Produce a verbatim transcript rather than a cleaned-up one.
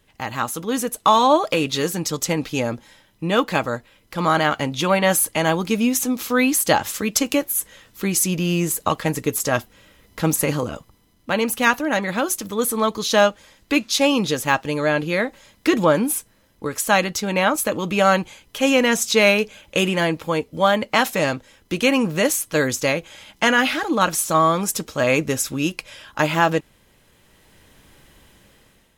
At House of Blues, it's all ages until ten p.m. No cover. Come on out and join us, and I will give you some free stuff. Free tickets, free C Ds, all kinds of good stuff. Come say hello. My name's Catherine. I'm your host of the Listen Local show. Big changes happening around here. Good ones. We're excited to announce that we'll be on K N S J eighty-nine point one F M beginning this Thursday. And I had a lot of songs to play this week. I have it.